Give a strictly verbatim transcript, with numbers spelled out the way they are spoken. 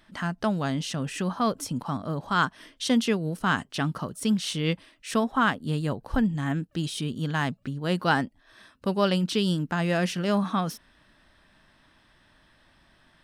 他动完手术后情况恶化，甚至无法张口进食，说话也有困难，必须依赖鼻胃管。不过林志颖八月二十六号